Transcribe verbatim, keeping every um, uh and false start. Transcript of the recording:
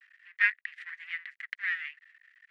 Back before the end of the play.